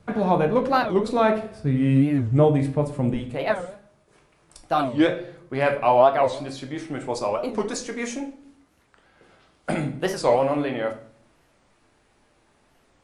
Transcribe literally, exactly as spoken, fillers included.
How that look like, looks like. So you know these plots from the E K F. Down here we have our Gaussian distribution, which was our input distribution. This is our nonlinear